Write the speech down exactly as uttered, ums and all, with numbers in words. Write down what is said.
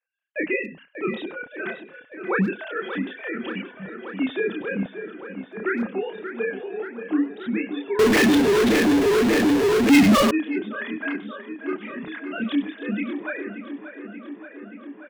Again, when the serpent, he said, when he said, when he said, bring forth therefore fruits meet for again, for again, for again, for again, he not his life, and repent unto the sending away,